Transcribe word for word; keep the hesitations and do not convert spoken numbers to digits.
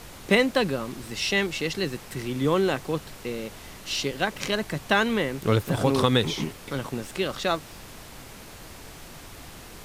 פנטגרם זה שם שיש לאיזה טריליון להקות, אה, שרק חלק קטן מהם... או לפחות אנחנו, חמש. אנחנו נזכיר עכשיו,